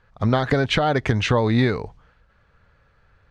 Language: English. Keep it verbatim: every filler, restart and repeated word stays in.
I'm not going to try to control you.